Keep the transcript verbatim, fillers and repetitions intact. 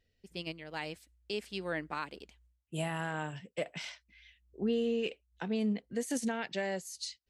everything in your life if you were embodied? Yeah. It, we, I mean, this is not just